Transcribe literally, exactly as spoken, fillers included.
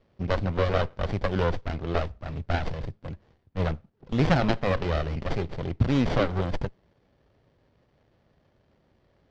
mitä sinne voi laittaa siitä ylöspäin, kun laittaa, niin pääsee sitten meidän lisämateriaaliin käsiksi, eli pre-serverinsä